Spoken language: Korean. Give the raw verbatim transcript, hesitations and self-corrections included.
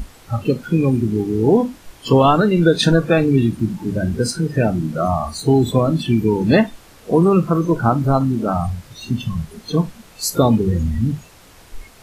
합격 특명도 보고 좋아하는 임백천의 백뮤직 듣고 다니까 상쾌합니다. 소소한 즐거움에 오늘 하루도 감사합니다. 신청하셨죠? 스탄블레님